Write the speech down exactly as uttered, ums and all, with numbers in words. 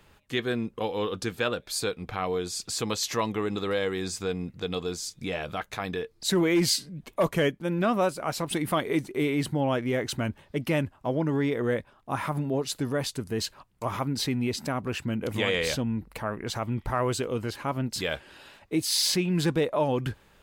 given or, or develop certain powers. Some are stronger in other areas than, than others. Yeah, that kind of... So it is... Okay, no, that's, that's absolutely fine. It, it is more like the X-Men. Again, I want to reiterate, I haven't watched the rest of this. I haven't seen the establishment of yeah, like yeah, yeah. some characters having powers that others haven't. Yeah. It seems a bit odd